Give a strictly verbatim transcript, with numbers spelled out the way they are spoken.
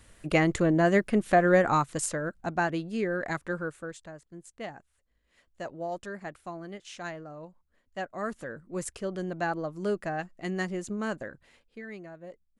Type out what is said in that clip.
again to another Confederate officer about a year after her first husband's death, that Walter had fallen at Shiloh, that Arthur was killed in the Battle of Luka, and that his mother, hearing of it,